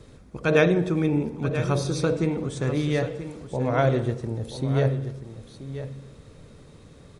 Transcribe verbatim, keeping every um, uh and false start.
وقد علمت من متخصصة أسرية ومعالجة نفسية